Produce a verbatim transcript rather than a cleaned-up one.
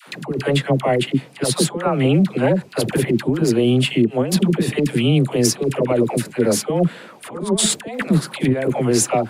importante na parte de assessoramento, né, das prefeituras. A gente, antes do prefeito vir e conhecer o trabalho da confederação, foram os nossos técnicos que vieram conversar